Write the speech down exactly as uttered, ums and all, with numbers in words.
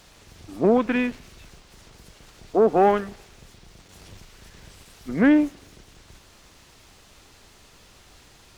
мудрість, огонь. Ми